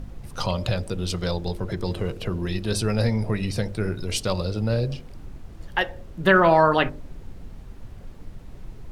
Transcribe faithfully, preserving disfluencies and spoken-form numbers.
content that is available for people to, to read. Is there anything where you think there there still is an edge? I, there are, like,